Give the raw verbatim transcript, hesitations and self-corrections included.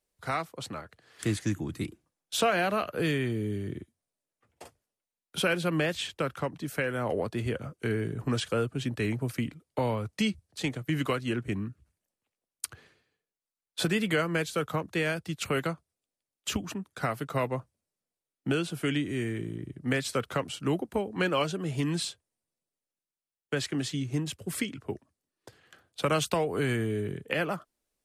kaffe og snak. Det er en skide god idé. Så er der... Øh, så er det så Match punktum com, de falder over det her, øh, hun har skrevet på sin datingprofil. Og de tænker, vi vil godt hjælpe hende. Så det, de gør, Match punktum com, det er, at de trykker tusind kaffekopper med selvfølgelig øh, Match punktum coms logo på, men også med hendes, hvad skal man sige, hendes profil på. Så der står øh, alder,